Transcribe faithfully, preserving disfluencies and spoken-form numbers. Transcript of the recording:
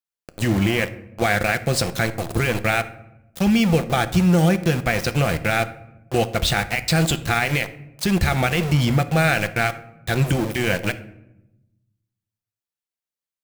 ยูเลียตวายร้ายคนสำคัญของเรื่องครับเขามีบทบาทที่น้อยเกินไปสักหน่อยครับบวกกับฉากแอคชั่นสุดท้ายเนี่ยซึ่งทำมาได้ดีมากๆนะครับทั้งดุเดือดและ